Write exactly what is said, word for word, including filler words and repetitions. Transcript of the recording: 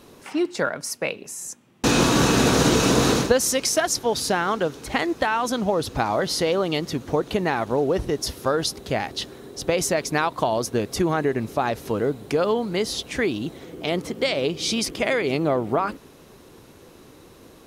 future of space. The successful sound of ten thousand horsepower sailing into Port Canaveral with its first catch. SpaceX now calls the two hundred five footer Go Miss Tree, and today she's carrying a rocket